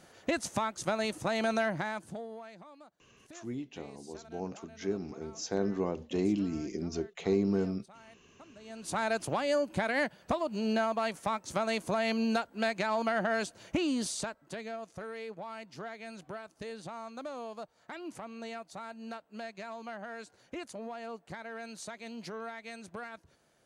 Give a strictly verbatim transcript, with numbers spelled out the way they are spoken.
It's Fox Valley Flame and they're halfway home. Streeter was born to Jim and Sandra Daly in the Cayman. On the inside, it's Wildcatter, followed now by Fox Valley Flame, Nutmeg Elmerhurst. He's set to go three wide. Dragon's Breath is on the move. And from the outside, Nutmeg Elmerhurst, it's Wildcatter in second, Dragon's Breath.